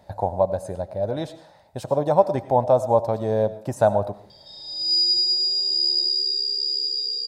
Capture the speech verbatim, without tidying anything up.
ahova beszélek erről is. És akkor ugye a hatodik pont az volt, hogy kiszámoltuk